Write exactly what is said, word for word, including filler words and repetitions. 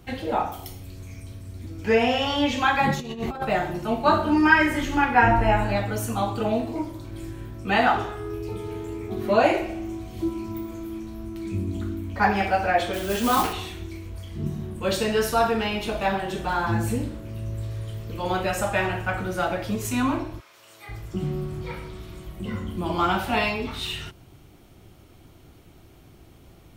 Aqui, ó. Bem esmagadinho com a perna. Então, quanto mais esmagar a perna e aproximar o tronco, melhor. Foi? Caminha para trás com as duas mãos. Vou estender suavemente a perna de base. E vou manter essa perna que está cruzada aqui em cima. Mão lá na frente.